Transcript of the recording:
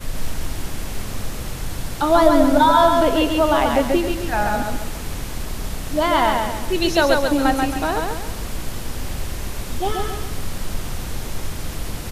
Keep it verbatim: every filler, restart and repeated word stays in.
Oh, I love the Equalizer, the T V show. Yeah, T V show with Queen Latifah. Yeah.